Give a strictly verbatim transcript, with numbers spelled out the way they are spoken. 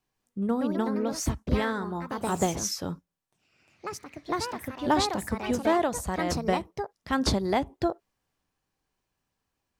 Noi non lo sappiamo adesso. L'hashtag più vero sarebbe cancelletto